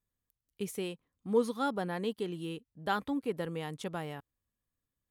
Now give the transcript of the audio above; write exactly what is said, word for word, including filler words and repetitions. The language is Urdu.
اسے مضغہ بنانے کے لیے دانتوں کے درمیان چبایا ۔